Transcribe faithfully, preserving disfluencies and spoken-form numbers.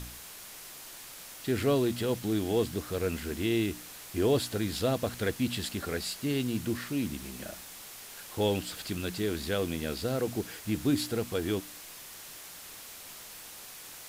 Тяжелый теплый воздух оранжереи и острый запах тропических растений душили меня. Холмс в темноте взял меня за руку и быстро повел